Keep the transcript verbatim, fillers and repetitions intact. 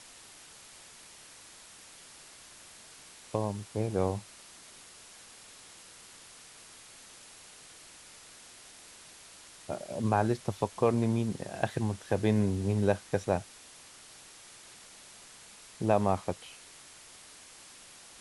اه متهيألي اه. معلش تفكرني مين آخر منتخبين، مين اللي أخد كأس العالم؟ لا ما أخدش.